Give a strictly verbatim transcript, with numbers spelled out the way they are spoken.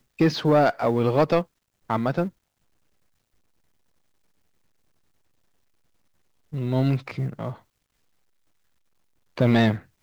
الكسوة او الغطا عامة. ممكن اه. تمام.